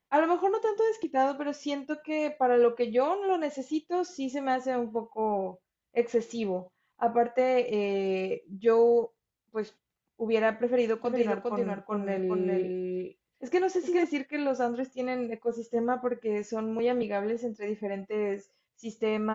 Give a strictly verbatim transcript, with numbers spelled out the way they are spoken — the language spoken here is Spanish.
A lo mejor no tanto desquitado, pero siento que para lo que yo lo necesito, sí se me hace un poco excesivo. Aparte, eh, yo pues hubiera preferido Preferido continuar con, continuar con con, con el... el... Es que no sé Es si que decir que los Androids tienen ecosistema porque son muy amigables entre diferentes sistemas